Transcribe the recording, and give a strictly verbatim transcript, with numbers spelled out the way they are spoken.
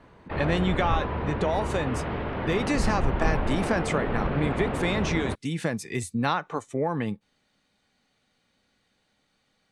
And then you got the Dolphins. They just have a bad defense right now. I mean, Vic Fangio's defense is not performing.